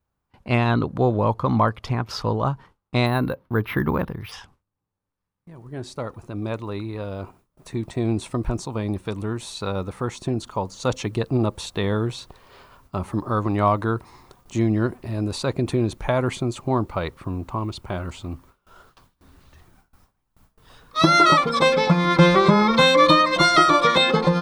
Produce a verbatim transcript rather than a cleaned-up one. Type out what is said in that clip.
And we'll welcome Mark Tampsola and Richard Withers. Yeah, we're going to start with a medley, uh, two tunes from Pennsylvania Fiddlers. Uh, the first tune's called Such a Gettin' Upstairs uh, from Irvin Yager Junior, and the second tune is Patterson's Hornpipe from Thomas Patterson.